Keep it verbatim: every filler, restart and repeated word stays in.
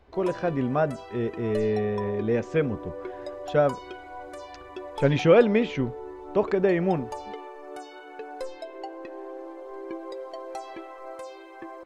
כל אחד ילמד אה, אה, ליישם אותו. עכשיו, כשאני שואל מישהו, תוך כדי אימון,